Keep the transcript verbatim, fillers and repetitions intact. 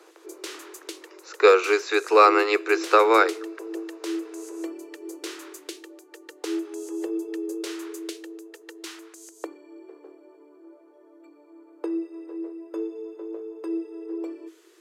Скажи, Светлана, не приставай.